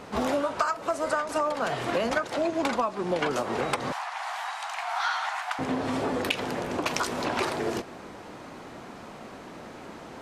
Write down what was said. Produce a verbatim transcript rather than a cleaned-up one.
누구는 땅 파서 장사하나 해. 맨날 고구로 밥을 먹으려고 그래.